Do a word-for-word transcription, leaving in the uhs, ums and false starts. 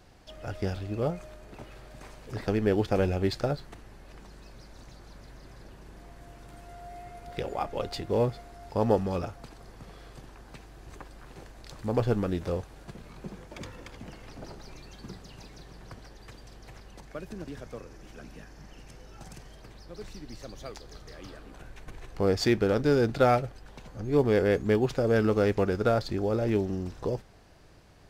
Aquí arriba. Es que a mí me gusta ver las vistas. Qué guapo, eh, chicos. Cómo mola. Vamos, hermanito. Parece una vieja torre de vigilancia. A ver si divisamos algo desde ahí arriba. Pues sí, pero antes de entrar, amigo, me, me gusta ver lo que hay por detrás. Igual hay un cofre.